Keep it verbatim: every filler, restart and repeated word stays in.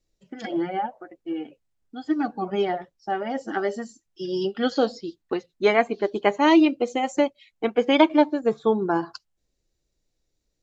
la idea porque no se me ocurría, ¿sabes? A veces, y incluso si pues llegas y platicas, ay, empecé a hacer, empecé a ir a clases de Zumba.